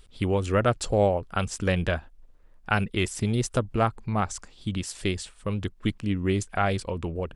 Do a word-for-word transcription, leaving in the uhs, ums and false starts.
He was rather tall and slender, and a sinister black mask hid his face from the quickly raised eyes of the warden.